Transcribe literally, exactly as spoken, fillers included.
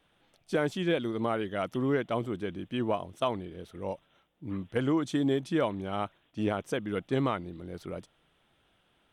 ကြံရှိတဲ့အလူသမားတွေကသူတို့ရဲ့တောင်းဆိုချက်တွေပြေဝအောင်စောင့်နေတယ်ဆိုတော့ဘယ်လိုအခြေအနေထိအောင်များဒီဟာဆက်ပြီးတော့တင်းမာနေမလဲဆိုတာ